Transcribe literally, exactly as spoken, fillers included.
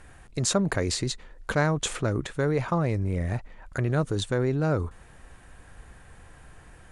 In some cases, clouds float very high in the air and in others very low.